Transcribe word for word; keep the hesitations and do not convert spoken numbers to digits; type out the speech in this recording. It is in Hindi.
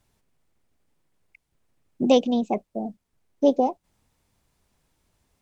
देख नहीं सकते। ठीक है।